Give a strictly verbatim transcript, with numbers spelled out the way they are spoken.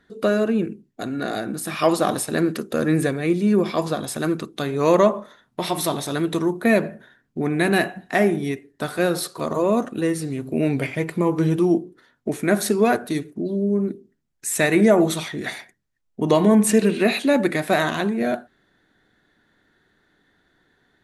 الطيارين، ان ان احافظ على سلامة الطيارين زمايلي، واحافظ على سلامة الطيارة، واحافظ على سلامة الركاب. وان انا اي اتخاذ قرار لازم يكون بحكمة وبهدوء، وفي نفس الوقت يكون سريع وصحيح، وضمان سير الرحلة بكفاءة عالية.